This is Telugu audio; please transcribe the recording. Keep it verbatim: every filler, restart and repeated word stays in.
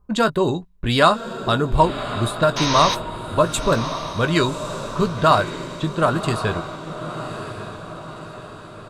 పూజాతో ప్రియా, అనుభవ్, గుస్తాకి మాఫ్, బచ్పన్ మరియు ఖుద్ దార్ చిత్రాలు చేశారు.